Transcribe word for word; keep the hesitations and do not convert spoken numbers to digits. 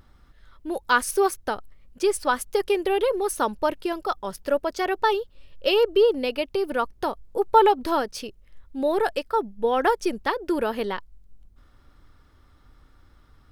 ମୁଁ ଆଶ୍ୱସ୍ତ ଯେ ସ୍ୱାସ୍ଥ୍ୟ କେନ୍ଦ୍ରରେ ମୋ ସମ୍ପର୍କୀୟଙ୍କ ଅସ୍ତ୍ରୋପଚାର ପାଇଁ ଏ ବି ନେଗେଟିଭ୍ ରକ୍ତ ଉପଲବ୍ଧ ଅଛି। ମୋର ଏକ ବଡ଼ ଚିନ୍ତା ଦୂର ହେଲା।